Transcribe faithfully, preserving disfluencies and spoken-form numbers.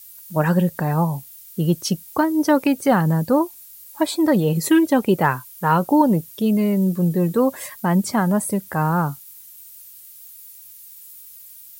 뭐라 그럴까요? 이게 직관적이지 않아도 훨씬 더 예술적이다 라고 느끼는 분들도 많지 않았을까.